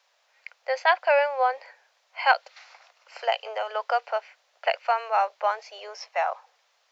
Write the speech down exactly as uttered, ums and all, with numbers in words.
The South Korean won held flat in the local platform while bonds yields fell.